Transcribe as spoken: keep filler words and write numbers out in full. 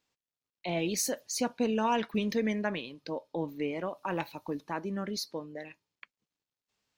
Hayes si appellò al quinto emendamento, ovvero alla facoltà di non rispondere.